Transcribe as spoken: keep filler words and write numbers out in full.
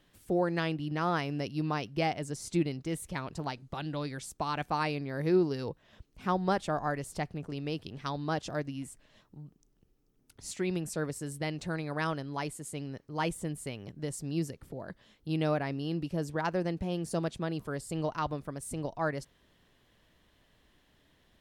four ninety-nine that you might get as a student discount to like bundle your Spotify and your Hulu. How much are artists technically making? How much are these streaming services then turning around and licensing licensing this music for? You know what I mean? Because rather than paying so much money for a single album from a single artist,